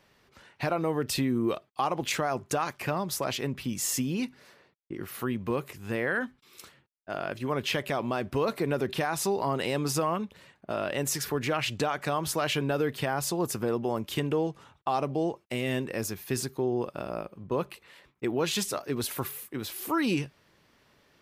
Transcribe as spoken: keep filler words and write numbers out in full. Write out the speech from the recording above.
Head on over to audibletrial.com slash NPC. Get your free book there. Uh, if you want to check out my book, Another Castle, on Amazon, uh, N sixty-four josh dot com slash Another Castle. It's available on Kindle, Audible, and as a physical uh, book. It was just it was for it was free